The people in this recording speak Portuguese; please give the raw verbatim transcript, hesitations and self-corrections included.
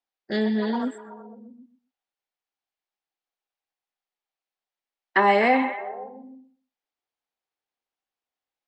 Uhum. Ah, é?